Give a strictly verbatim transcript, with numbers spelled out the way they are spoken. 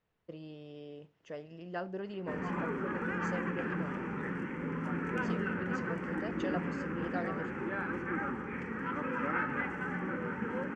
Cioè l'albero di limone si fa quello che mi serve per limone. Sì, quindi secondo te c'è la possibilità che mi